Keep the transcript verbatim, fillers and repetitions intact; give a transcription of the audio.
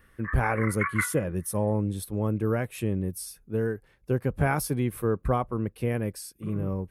and patterns, like you said, it's all in just one direction. It's their their capacity for proper mechanics, you know,